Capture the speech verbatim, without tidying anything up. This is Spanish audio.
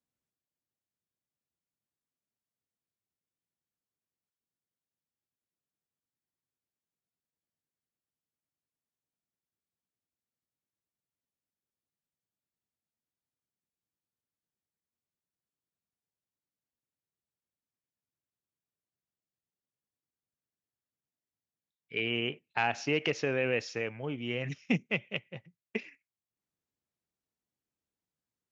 Y así es que se debe ser, muy bien.